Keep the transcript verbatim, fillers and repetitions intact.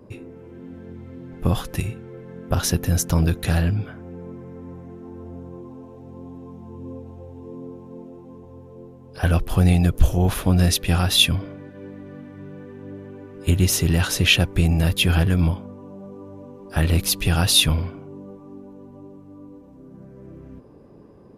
porté par cet instant de calme. Alors prenez une profonde inspiration et laissez l'air s'échapper naturellement à l'expiration.